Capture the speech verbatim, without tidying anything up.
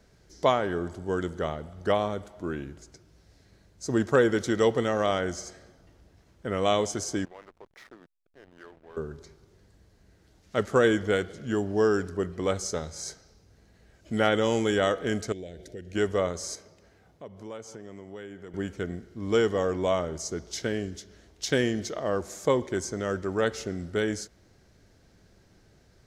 inspired Word of God, God-breathed. So we pray that you'd open our eyes and allow us to see wonderful truth in your Word. I pray that your Word would bless us, not only our intellect, but give us a blessing in the way that we can live our lives, that change, change our focus and our direction based